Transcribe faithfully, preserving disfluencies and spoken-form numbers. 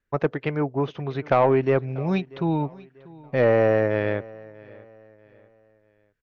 até porque meu gosto musical ele é muito é,